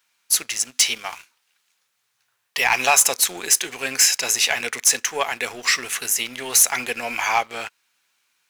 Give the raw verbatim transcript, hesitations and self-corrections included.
zu diesem Thema. Der Anlass dazu ist übrigens, dass ich eine Dozentur an der Hochschule Fresenius angenommen habe